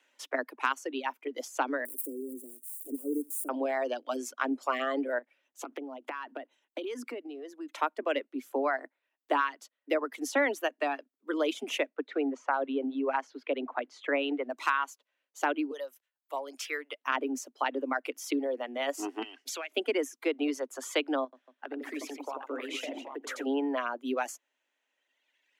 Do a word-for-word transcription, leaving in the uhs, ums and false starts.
spare capacity after this summer if there was a, an outage somewhere that was unplanned or something like that. But it is good news. We've talked about it before, that there were concerns that the relationship between the Saudi and the U S was getting quite strained. In the past, Saudi would have volunteered adding supply to the market sooner than this. Mm-hmm. So I think it is good news. It's a signal of increasing cooperation between uh, the U S